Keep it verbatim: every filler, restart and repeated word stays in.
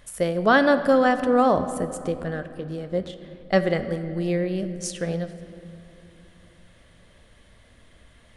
Say, why not go after all, said Stepan Arkadyevitch, evidently weary of the strain of